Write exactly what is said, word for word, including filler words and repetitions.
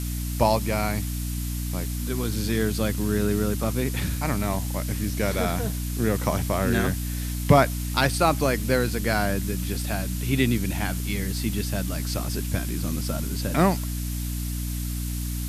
bald guy. Like, was his ears like really, really puffy? I don't know if he's got a real cauliflower no. ear. But I stopped, like, there was a guy that just had, he didn't even have ears. He just had, like, sausage patties on the side of his head. I don't,